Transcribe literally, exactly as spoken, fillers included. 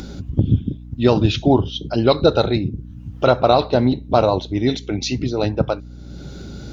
I el discurs, en lloc d'aterrir, preparà el camí per als virils principis de la independència.